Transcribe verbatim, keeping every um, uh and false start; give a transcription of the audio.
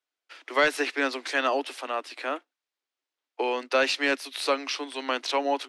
Du weißt ja, ich bin ja so ein kleiner Autofanatiker. Und da ich mir jetzt sozusagen schon so mein Traumauto